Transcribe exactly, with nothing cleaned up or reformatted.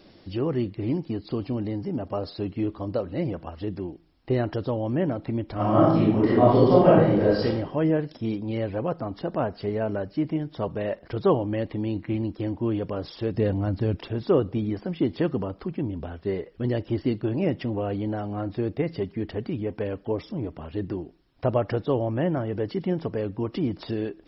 Jory Green ki sojung lenzi me pa soju kondao len ya pa redu. Teyan tazo wame na timi tang ki muti maso sopa le seni hoyar ki nye rabatan chepa cheya la jitin chobe. Tazo wame timi Green kengu ya pa sode nganzo tazo di samshi chekuba tuju minba re. Wanya kisi gwenye chungwa ina nganzo te chekyu tati yepe korsung ya pa redu. Taba tazo wame na yepe jitin chobe goti itsu.